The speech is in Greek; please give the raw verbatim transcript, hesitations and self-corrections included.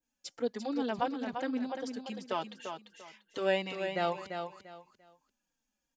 προτιμούν να λαμβάνουν γραπτά μηνύματα στο κινητό τους. Το ενενήντα οκτώ